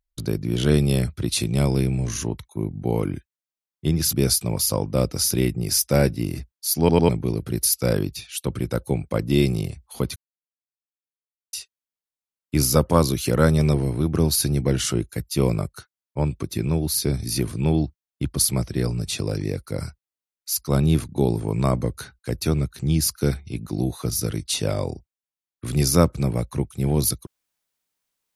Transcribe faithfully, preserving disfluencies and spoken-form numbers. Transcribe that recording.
Каждое движение причиняло ему жуткую боль. И небесного солдата средней стадии сложно было представить, что при таком падении хоть... Из-за пазухи раненого выбрался небольшой котенок. Он потянулся, зевнул и посмотрел на человека. Склонив голову на бок, котенок низко и глухо зарычал. Внезапно вокруг него закрутилось.